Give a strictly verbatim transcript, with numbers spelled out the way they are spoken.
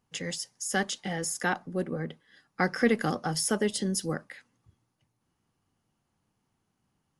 researchers, such as Scott Woodward, are critical of Southerton's work.